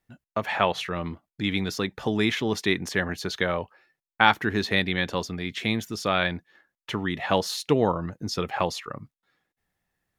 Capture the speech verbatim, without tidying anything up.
of Hellstrom leaving this like palatial estate in San Francisco after his handyman tells him that he changed the sign to read Hellstorm instead of Hellstrom.